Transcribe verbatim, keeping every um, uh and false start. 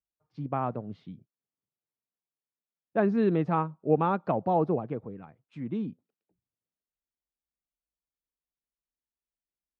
鸡巴的东西。但是没差，我妈搞爆之后我还可以回来。举例，